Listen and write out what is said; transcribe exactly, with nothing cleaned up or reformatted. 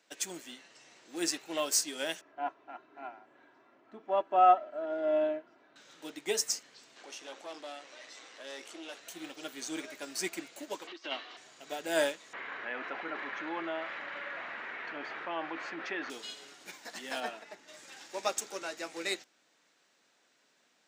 chumvi uweze kula au sio eh? Tupo hapa uh, God Guest kwa shida kwamba uh, kila kitu kinakwenda vizuri katika muziki mkubwa kabisa, na baadaye uh, utakwenda kutuona tunafahamu bado si mchezo. Yeah. Kwamba tuko na jambo letu.